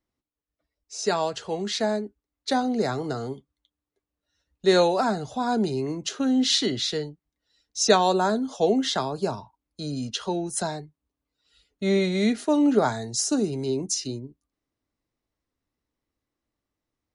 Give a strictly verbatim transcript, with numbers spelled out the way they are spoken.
小重山，张良能。柳暗花明春事深，小兰红芍药，已抽簪。雨余风软岁鸣琴。